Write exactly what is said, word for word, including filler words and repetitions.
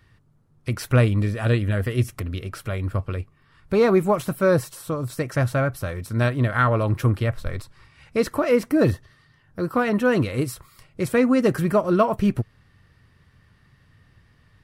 explained. I don't even know if it is going to be explained properly. But yeah, we've watched the first sort of six or so episodes, and they're, you know, hour-long chunky episodes. It's quite, it's good. We're quite enjoying it. It's, it's very weird though, because we got a lot of people